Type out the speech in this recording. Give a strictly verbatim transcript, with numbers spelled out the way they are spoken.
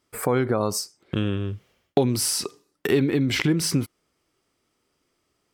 Vollgas. Mhm. Um es im, im schlimmsten